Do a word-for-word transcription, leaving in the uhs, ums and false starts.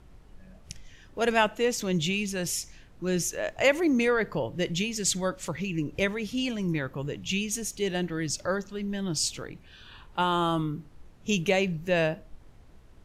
What about this? When Jesus was, uh, every miracle that Jesus worked for healing, every healing miracle that Jesus did under his earthly ministry, um, he gave the